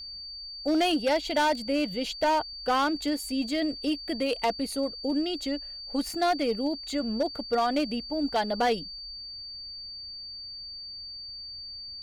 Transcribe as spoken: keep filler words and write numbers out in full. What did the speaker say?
उ'नें यशराज दे रिश्ता काम च सीजन इक दे एपिसोड उन्नी च हुस्ना दे रूप च मुक्ख परौह्‌ने दी भूमका नभाई।